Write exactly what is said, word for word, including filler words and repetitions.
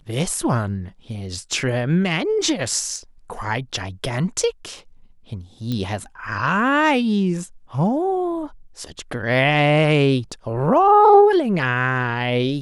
This one is tremendous, quite gigantic, and he has eyes. Oh, such great rolling eyes.